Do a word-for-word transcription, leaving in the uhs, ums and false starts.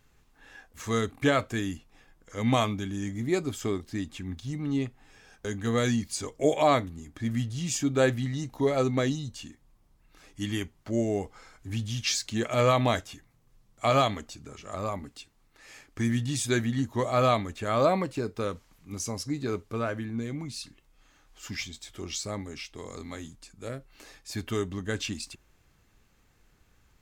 В пятой мандале Ригведа, в сорок третьем гимне, говорится: «О Агни, приведи сюда великую Армаити», или по-ведически Арамати, Арамати даже, Арамати. «Приведи сюда великую Арамати». Арамати – это на санскрите это правильная мысль. В сущности, то же самое, что Армаити, да, святое благочестие.